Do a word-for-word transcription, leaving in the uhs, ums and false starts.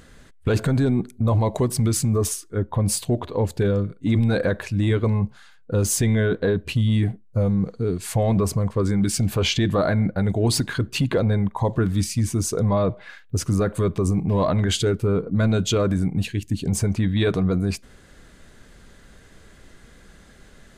Vielleicht könnt ihr noch mal kurz ein bisschen das äh, Konstrukt auf der Ebene erklären, äh, Single L P ähm, äh, Fonds, dass man quasi ein bisschen versteht, weil ein, eine große Kritik an den Corporate V Cs ist immer, dass gesagt wird, da sind nur angestellte Manager, die sind nicht richtig incentiviert und wenn sich